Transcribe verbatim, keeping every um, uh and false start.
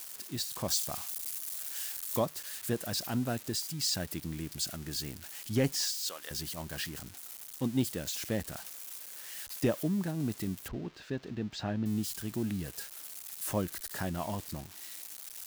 ist kostbar. Gott wird als Anwalt des diesseitigen Lebens angesehen. Jetzt soll er sich engagieren und nicht erst später. Der Umgang mit dem Tod wird in den Psalmen nicht reguliert, folgt keiner Ordnung.